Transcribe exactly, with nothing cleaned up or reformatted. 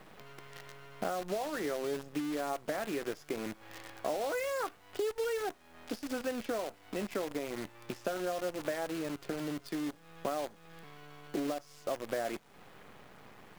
Uh, Wario is the uh, baddie of this game. Oh yeah! Can you believe it? This is his intro, intro game. He started out as a baddie and turned into, well, less of a baddie.